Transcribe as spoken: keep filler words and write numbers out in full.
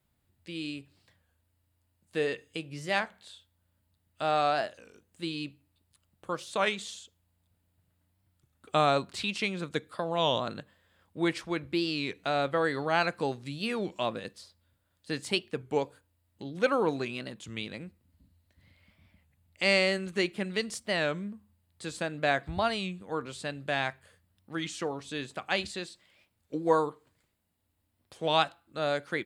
the the exact, uh, the precise uh, teachings of the Quran, which would be a very radical view of it, to take the book literally in its meaning, and they convinced them to send back money or to send back resources to ISIS or plot, uh, create